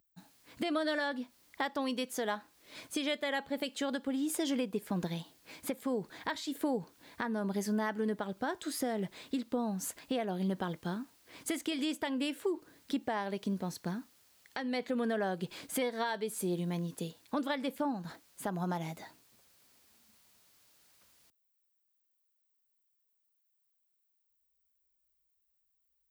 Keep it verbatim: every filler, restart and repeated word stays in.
Des monologues. A-t-on idée de cela? Si j'étais à la préfecture de police, je les défendrais. C'est faux, archi faux. Un homme raisonnable ne parle pas tout seul. Il pense, et alors il ne parle pas. C'est ce qu'il distingue des fous, qui parlent et qui ne pensent pas. Admettre le monologue, c'est rabaisser l'humanité. On devrait le défendre. Ça me rend malade.